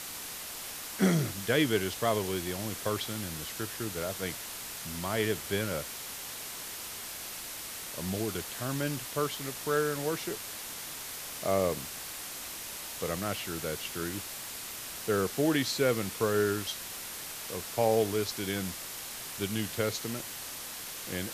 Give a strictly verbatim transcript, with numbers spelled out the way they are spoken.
David is probably the only person in the scripture that I think might have been a, a more determined person of prayer and worship. Um, but I'm not sure that's true. There are forty-seven prayers of Paul listed in the New Testament. And